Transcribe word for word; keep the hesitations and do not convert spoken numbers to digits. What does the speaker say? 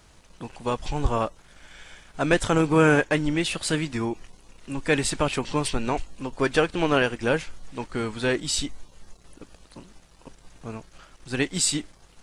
Donc on va apprendre à, à mettre un logo animé sur sa vidéo. Donc allez, c'est parti, on commence maintenant. Donc on va directement dans les réglages. Donc euh, vous allez ici. Hop, attendez. Hop, oh non. Vous allez ici.